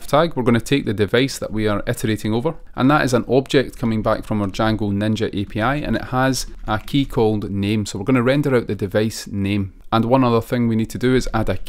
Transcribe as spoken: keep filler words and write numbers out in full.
tag, we're going to take the device that we are iterating over, and that is an object coming back from our Django Ninja A P I, and it has a key called name. So we're going to render out the device name. And one other thing we need to do is add a